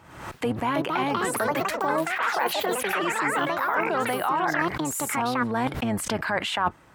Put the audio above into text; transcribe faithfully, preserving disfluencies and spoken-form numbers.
They bag eggs like the twelve precious pieces of cargo they are. So let Instacart shop